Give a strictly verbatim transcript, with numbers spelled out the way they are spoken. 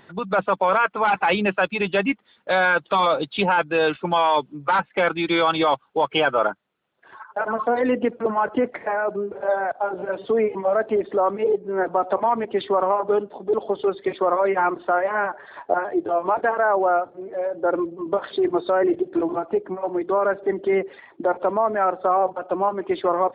بود به سفارت و تعیین سفیر جدید تا چی حد شما بحث کردی روی آن یا واقعیت داره؟ مسائل دیپلماتیک از سوی امارت اسلامی با تمام کشورها بالخصوص کشورهای همسایه ادامه داره و در بخش مسائل دیپلماتیک ما امیدوار هستیم که در تمام عرصه ها با تمام کشورها